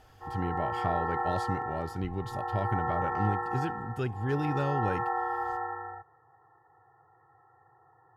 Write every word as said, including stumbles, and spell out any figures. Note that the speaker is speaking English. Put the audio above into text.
to me about how like awesome it was, and he would stop talking about it. I'm like, is it like really though? Like,